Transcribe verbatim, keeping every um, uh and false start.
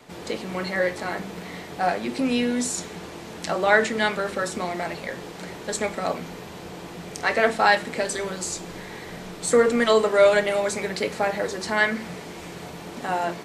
taking one hair at a time. Uh, you can use a larger number for a smaller amount of hair. That's no problem. I got a five because it was sort of the middle of the road. I knew I wasn't going to take five hairs at a time. Uh,